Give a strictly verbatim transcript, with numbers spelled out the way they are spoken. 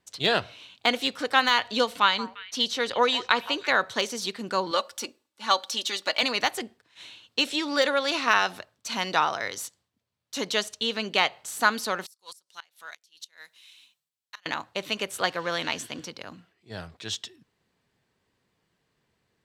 Yeah. And if you click on that, you'll find teachers, or you, I think there are places you can go look to help teachers. But anyway, that's a, if you literally have ten dollars to just even get some sort of school supply for a teacher, I don't know. I think it's like a really nice thing to do. Yeah. Just